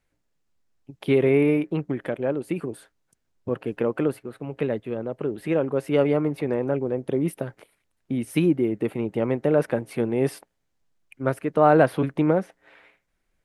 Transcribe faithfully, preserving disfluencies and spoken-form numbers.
quiere inculcarle a los hijos, porque creo que los hijos como que le ayudan a producir, algo así había mencionado en alguna entrevista. Y sí, de- definitivamente las canciones, más que todas las últimas.